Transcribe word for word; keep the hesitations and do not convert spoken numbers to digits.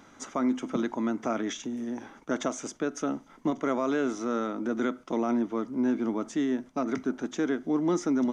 să fac niciun fel de comentarii și pe această speță. Mă prevalez de dreptul la nevinovăție, la dreptul de tăcere, urmând să